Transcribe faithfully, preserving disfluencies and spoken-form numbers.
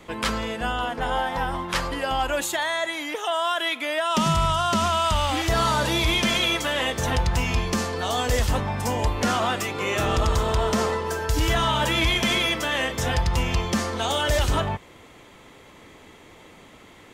तेरा लाया यारो शहरी हार गया यारी नी मैं छड्डी नाले हथों प्यार गया यारी नी मैं छड्डी नाले हथ